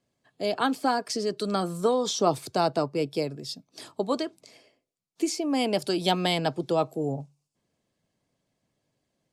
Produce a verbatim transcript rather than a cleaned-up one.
ε, αν θα άξιζε το να δώσω αυτά τα οποία κέρδισε. Οπότε, τι σημαίνει αυτό για μένα που το ακούω?